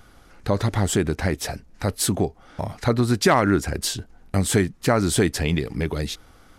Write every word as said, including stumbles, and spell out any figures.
他说他怕睡得太沉，他吃过、哦、他都是假日才吃，让睡假日睡沉一点没关系。